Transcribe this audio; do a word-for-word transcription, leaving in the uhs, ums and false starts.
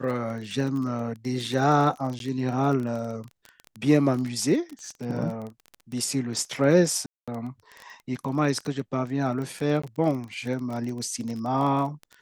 Heu, j'aime, heu, déjà en général, heu, bien m'amuser, c Ouais. heu, baisser le stress, hem et comment est-ce que je parviens à le faire? Bon, j'aime aller au cinéma,